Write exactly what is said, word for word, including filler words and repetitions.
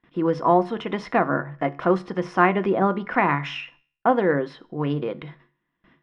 He was also to discover that close to the side of the Elbe crash, others waited.